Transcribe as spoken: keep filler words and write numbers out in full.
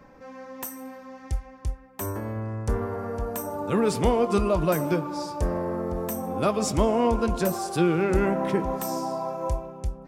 There is more to love like this. Love is more than just a kiss.